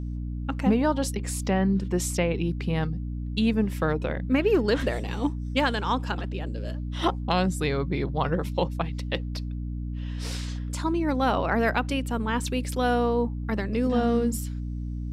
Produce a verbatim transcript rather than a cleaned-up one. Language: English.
Okay. Maybe I'll just extend the stay at E P M even further. Maybe you live there now. Yeah, and then I'll come at the end of it. Honestly, it would be wonderful if I did. Tell me your low. Are there updates on last week's low? Are there new lows?